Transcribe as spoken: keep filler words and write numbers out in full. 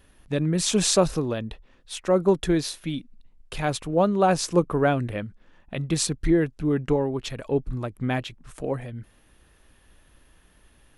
Then Mister Sutherland struggled to his feet, cast one last look around him, and disappeared through a door which had opened like magic before him.